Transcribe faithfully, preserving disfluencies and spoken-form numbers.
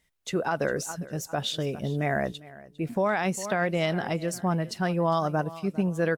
to others, especially in marriage. Before I start in, I just want to tell you all about a few things that are